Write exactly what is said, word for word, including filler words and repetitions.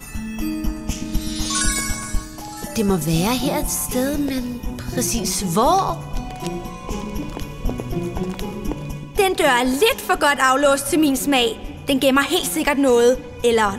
Det må være her et sted, men præcis hvor? Den dør er lidt for godt aflåst til min smag. Den gemmer helt sikkert noget. Eller